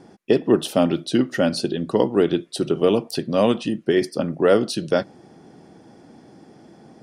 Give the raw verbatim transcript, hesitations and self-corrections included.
Edwards founded Tube Transit Incorporated to develop technology based on gravity vacuum.